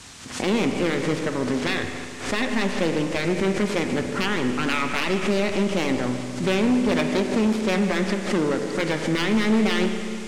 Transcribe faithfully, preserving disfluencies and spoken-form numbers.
and irresistible dessert. Start by saving thirty-three percent with Prime on our body care and candles. Then get a fifteen stem bunch of tulips for just nine ninety-nine.